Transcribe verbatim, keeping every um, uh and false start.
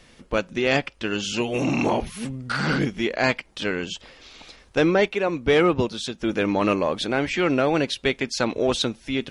But the actors, oh my god, the actors, they make it unbearable to sit through their monologues, and I'm sure no one expected some awesome theatre